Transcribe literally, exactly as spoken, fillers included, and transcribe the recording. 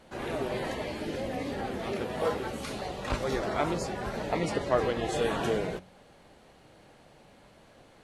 Oh yeah, I missed I missed the part when you said the